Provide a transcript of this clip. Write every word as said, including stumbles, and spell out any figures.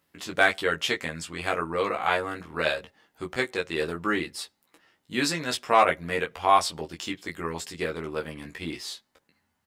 To the backyard chickens, we had a Rhode Island Red who picked at the other breeds. Using this product made it possible to keep the girls together living in peace.